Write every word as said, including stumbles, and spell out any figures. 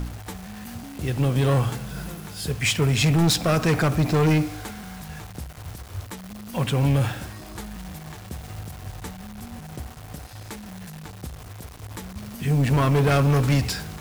Jedno bylo z epištoly Židům z páté kapitoly o tom, že už máme dávno být